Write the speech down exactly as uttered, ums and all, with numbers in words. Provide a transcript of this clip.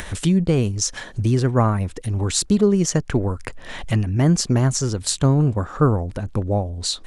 a few days, these arrived and were speedily set to work, and immense masses of stone were hurled at the walls.